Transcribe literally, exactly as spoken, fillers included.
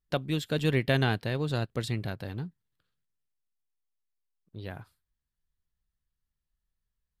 तब भी उसका जो रिटर्न आता है वो सात परसेंट आता है ना। या